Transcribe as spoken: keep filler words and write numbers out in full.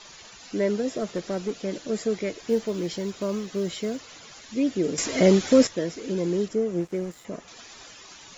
Members of the public can also get information from brochures, videos, and posters in a major retail shop.